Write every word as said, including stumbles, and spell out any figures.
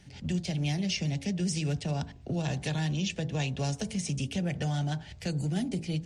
دوو تەرمیان لە شوێنەکە دۆزیوەتەوە و گەڕانیش بە دوای دوازدە کەسی دیکە بەردەوامە کە گومان دەکرێت